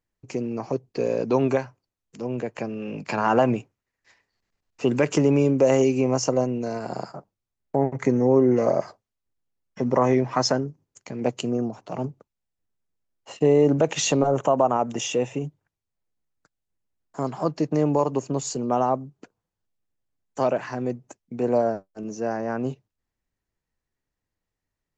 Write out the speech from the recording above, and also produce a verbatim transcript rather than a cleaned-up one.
ممكن نحط دونجا. دونجا كان كان عالمي. في الباك اليمين بقى هيجي مثلا آه، ممكن نقول آه، إبراهيم حسن، كان باك يمين محترم. في الباك الشمال طبعا عبد الشافي. هنحط اتنين برضو في نص الملعب، طارق حامد بلا نزاع يعني.